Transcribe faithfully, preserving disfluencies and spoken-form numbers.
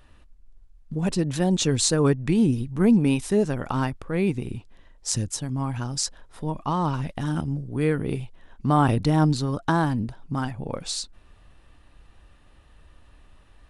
"What adventure so it be, bring me thither, I pray thee," said Sir Marhaus, "for I am weary, my damsel and my horse."